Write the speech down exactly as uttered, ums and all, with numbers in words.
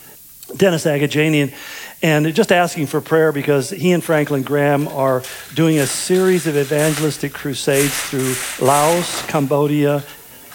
Dennis Agajanian, and just asking for prayer because he and Franklin Graham are doing a series of evangelistic crusades through Laos, Cambodia,